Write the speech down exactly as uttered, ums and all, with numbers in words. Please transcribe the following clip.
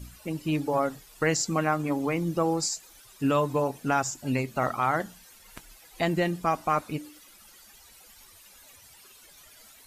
yung keyboard, press mo lang yung Windows logo plus letter R and then pop up it.